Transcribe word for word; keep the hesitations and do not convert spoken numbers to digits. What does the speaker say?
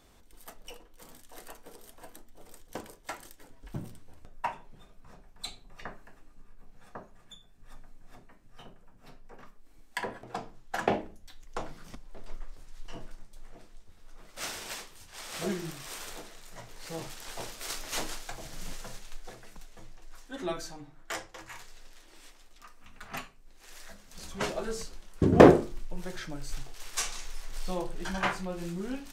So. Wird langsam. Das tue ich alles hoch und wegschmeißen. So, ich mache jetzt mal den Müll